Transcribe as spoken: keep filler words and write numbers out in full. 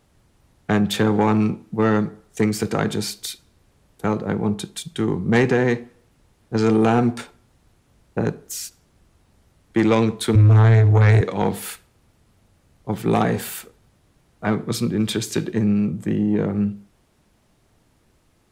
And chair one were things that I just felt I wanted to do. Mayday as a lamp that belonged to my way of, of life. I wasn't interested in the, um,